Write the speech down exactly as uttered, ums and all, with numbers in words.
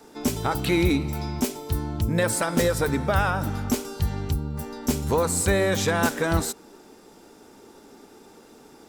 Aqui, nessa mesa de bar, você já cansou.